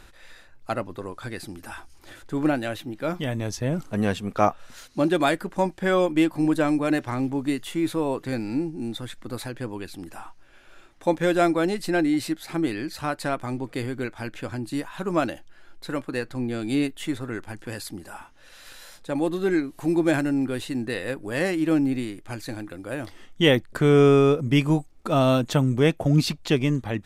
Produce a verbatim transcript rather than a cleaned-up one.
알아보도록 하겠습니다. 두 분 안녕하십니까? 예, 안녕하세요. 안녕하십니까? 먼저 마이크 폼페오 미 국무장관의 방북이 취소된 소식부터 살펴보겠습니다. 폼페오 장관이 지난 이십삼 일 사 차 방북 계획을 발표한 지 하루 만에 트럼프 대통령이 취소를 발표했습니다. 자, 모두들 궁금해하는 것인데 왜 이런 일이 발생한 건가요? 예, 그 미국 어, 정부의 공식적인 발표